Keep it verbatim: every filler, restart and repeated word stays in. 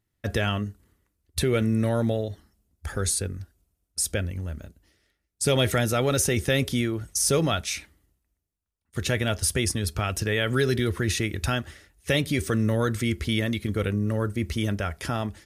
down to a normal person spending limit. So, my friends, I want to say thank you so much for checking out the Space News Pod today. I really do appreciate your time. Thank you for NordVPN. You can go to nord v p n dot com